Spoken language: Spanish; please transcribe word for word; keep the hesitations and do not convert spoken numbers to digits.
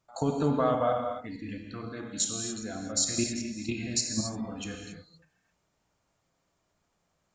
Makoto Baba, el director de episodios de ambas series, dirige este nuevo proyecto.